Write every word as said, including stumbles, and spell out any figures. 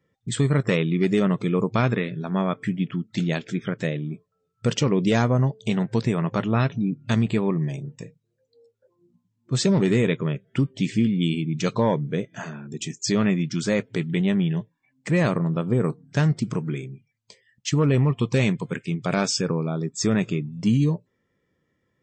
I suoi fratelli vedevano che loro padre l'amava più di tutti gli altri fratelli, perciò lo odiavano e non potevano parlargli amichevolmente. Possiamo vedere come tutti i figli di Giacobbe, ad eccezione di Giuseppe e Beniamino, crearono davvero tanti problemi. Ci volle molto tempo perché imparassero la lezione che Dio